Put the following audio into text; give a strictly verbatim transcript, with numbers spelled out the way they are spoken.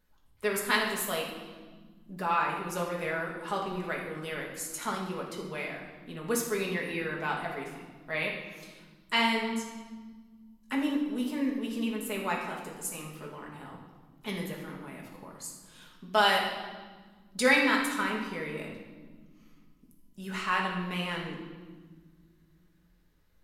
there was kind of this like guy who was over there helping you write your lyrics, telling you what to wear, you know, whispering in your ear about everything, right? And I mean, we can we can even say Wyclef did the same for Lauryn Hill in a different way, of course. But during that time period, you had a man